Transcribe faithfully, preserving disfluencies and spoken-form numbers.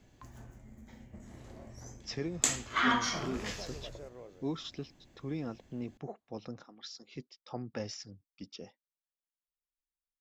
Цэрэн хаан түүнийг онцолж өөрчлөлт төрийн албаны бүх булан хамарсан хэт том байсан гэжээ.